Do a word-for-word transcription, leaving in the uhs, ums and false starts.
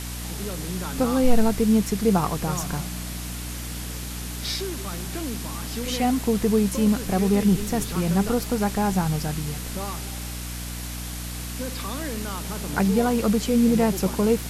Tohle je relativně citlivá otázka. Všem kultivujícím pravověrných cest je naprosto zakázáno zabíjet. Ať dělají obyčejní lidé cokoliv,